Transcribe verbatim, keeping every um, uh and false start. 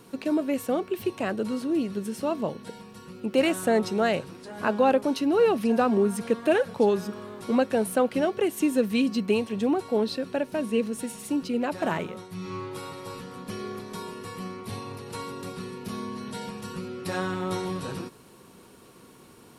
do que uma versão amplificada dos ruídos à sua volta. Interessante, não é? Agora continue ouvindo a música Trancoso, uma canção que não precisa vir de dentro de uma concha para fazer você se sentir na praia.